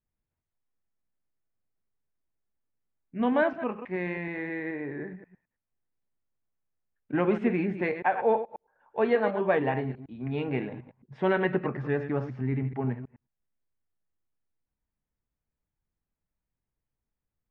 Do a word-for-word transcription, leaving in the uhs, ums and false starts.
No más porque lo viste y dijiste, "Ah, oh, hoy anda muy bailarín y ñénguele", solamente porque sabías que ibas a salir impune.